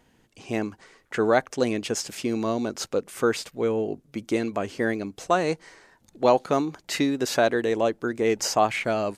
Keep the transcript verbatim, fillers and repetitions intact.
him directly in just a few moments, but first we'll begin by hearing him play. Welcome to the Saturday Light Brigade, Sasha